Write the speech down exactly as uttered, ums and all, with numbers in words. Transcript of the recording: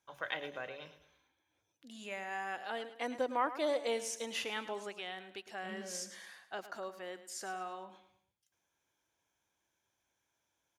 for anybody. Yeah, um, and the market is in shambles again because mm-hmm. of COVID. So